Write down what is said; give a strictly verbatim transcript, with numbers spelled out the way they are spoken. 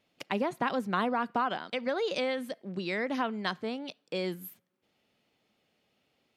I guess that was my rock bottom. It really is weird how nothing is